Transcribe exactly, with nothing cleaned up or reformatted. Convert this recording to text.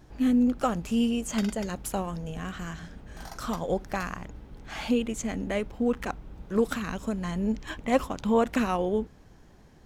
งั้นก่อนที่ฉันจะรับซองเนี้ยค่ะขอโอกาสให้ดิฉันได้พูดกับลูกค้าคนนั้นได้ขอโทษเขา